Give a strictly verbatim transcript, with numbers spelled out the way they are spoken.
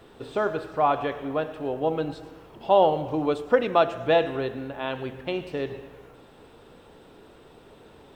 The service project, we went to a woman's home who was pretty much bedridden, and we painted